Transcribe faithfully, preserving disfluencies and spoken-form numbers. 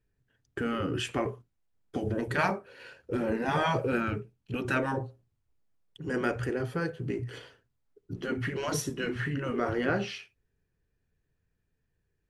Que je parle pour mon cas. Euh, là, euh, notamment, même après la fac, mais depuis moi, c'est depuis le mariage.